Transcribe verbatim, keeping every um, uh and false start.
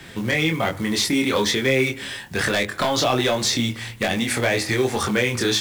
mee, maar het ministerie, O C W, de Gelijke Kansenalliantie, ja, en die verwijst heel veel gemeentes